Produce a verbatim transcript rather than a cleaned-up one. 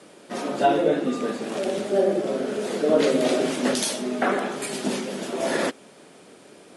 चालू